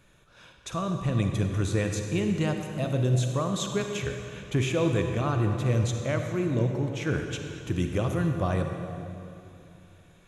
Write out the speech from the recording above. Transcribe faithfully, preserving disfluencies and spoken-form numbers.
Tom Pennington presents in-depth evidence from Scripture to show that God intends every local church to be governed by a